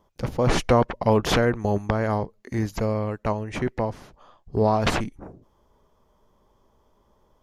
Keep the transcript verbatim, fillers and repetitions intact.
The first stop outside Mumbai is the township of Vashi.